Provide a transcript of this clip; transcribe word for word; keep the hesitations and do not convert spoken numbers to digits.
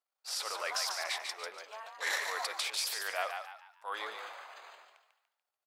sort of like smash into it, wait for it to just figure it out for you.